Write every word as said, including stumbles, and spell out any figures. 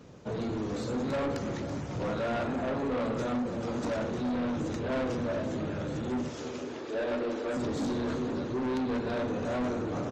عليه وسلم ولا حول ولا قوة إلا بالله العلي العظيم. يا إخوة الشيخ ادعوا لنا بهذا